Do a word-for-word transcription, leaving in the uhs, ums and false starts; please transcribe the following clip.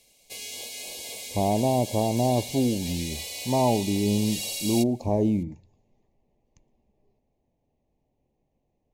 卡纳卡纳富语，茂林卢凯语。